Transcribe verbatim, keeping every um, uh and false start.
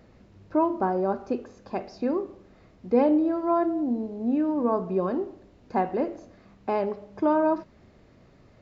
Probiotics Capsule Daneuron Neurobion Tablets and Chlorpheniramine